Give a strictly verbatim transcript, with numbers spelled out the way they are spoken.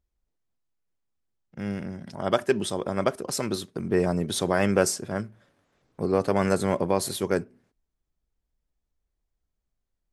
امم انا بكتب بصب... انا بكتب اصلا بص... ب... يعني بصباعين بس، فاهم؟ واللي هو طبعا لازم ابقى باصص وكده.